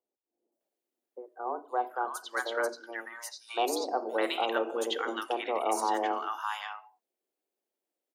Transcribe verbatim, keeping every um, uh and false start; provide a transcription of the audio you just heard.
It owns restaurants in various states, many of which are located in Central Ohio.